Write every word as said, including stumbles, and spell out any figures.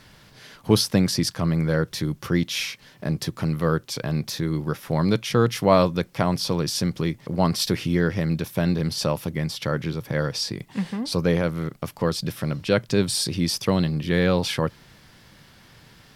Hus thinks he's coming there to preach and to convert and to reform the church, while the council is simply wants to hear him defend himself against charges of heresy. Mm-hmm. So they have, of course, different objectives. He's thrown in jail short.